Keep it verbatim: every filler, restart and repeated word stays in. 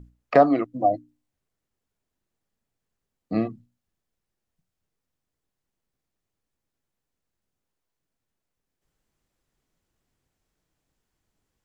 كمل قول معاك. مم.